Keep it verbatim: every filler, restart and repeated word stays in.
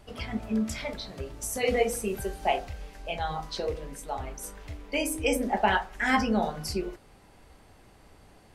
We can intentionally sow those seeds of faith in our children's lives. This isn't about adding on to